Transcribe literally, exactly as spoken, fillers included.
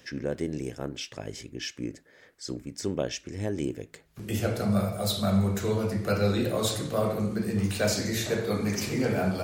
Schüler den Lehrern Streiche gespielt, so wie zum Beispiel Herr Leweck. Ich habe da mal aus meinem Motorrad die Batterie ausgebaut und mit in die Klasse geschleppt und eine Klingelanlage